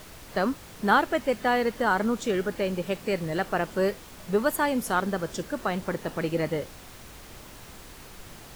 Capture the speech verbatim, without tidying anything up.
மொத்தம் நாற்பத்தெட்டாயிரத்து அறுநூற்று எழுபத்தைந்து ஹெக்டேர் நிலப்பரப்பு விவசாயம் சார்ந்தவற்றுக்கு பயன்படுத்தப்படுகிறது.